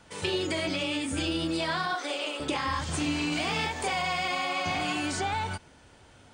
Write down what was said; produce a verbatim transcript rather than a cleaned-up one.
Fille de les ignorer, car tu